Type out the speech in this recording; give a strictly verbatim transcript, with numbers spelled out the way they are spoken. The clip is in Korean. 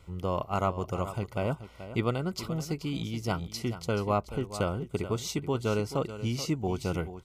좀 더 알아보도록 할까요? 이번에는 창세기 이 장 칠 절과 팔 절 그리고 십오 절에서 이십오 절을